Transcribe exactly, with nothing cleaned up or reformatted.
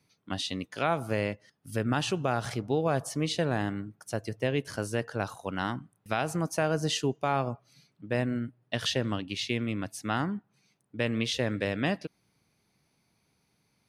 מה שנקרא, ו, ומשהו בחיבור העצמי שלהם קצת יותר התחזק לאחרונה, ואז נוצר איזשהו פער בין איך שהם מרגישים עם עצמם, בין מי שהם באמת,